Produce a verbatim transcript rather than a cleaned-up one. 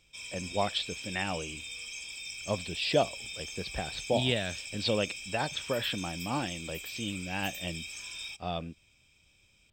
and watched the finale of the show, like this past fall. Yeah. And so like that's fresh in my mind, like seeing that, and um